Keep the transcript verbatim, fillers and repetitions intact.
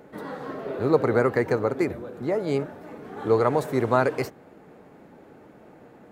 Eso es lo primero que hay que advertir. Y allí logramos firmar este